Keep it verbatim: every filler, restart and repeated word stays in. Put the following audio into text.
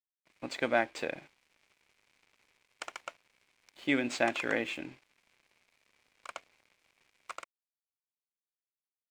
let's go back to hue and saturation.